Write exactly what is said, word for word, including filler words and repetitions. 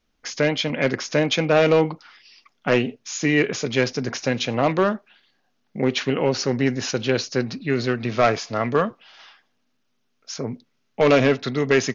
extension, add extension dialog, I see a suggested extension number, which will also be the suggested user device number. So all I have to do basically